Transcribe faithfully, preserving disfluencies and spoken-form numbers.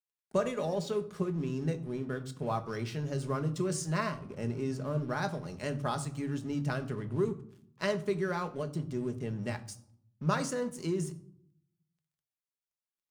But it also could mean that Greenberg's cooperation has run into a snag and is unraveling, and prosecutors need time to regroup and figure out what to do with him next. My sense is